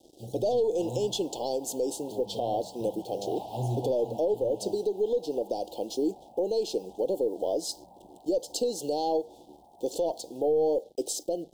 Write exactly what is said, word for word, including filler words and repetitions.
Though in ancient times Masons were charged in every country, the globe over, to be the religion of that country, or nation, whatever it was, yet 'tis now the thought more expen-